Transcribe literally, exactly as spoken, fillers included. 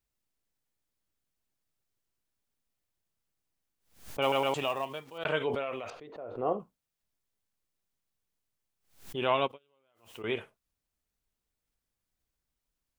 Pero bueno, si lo rompen puedes recuperar las fichas, ¿no? Y luego lo puedes volver a construir.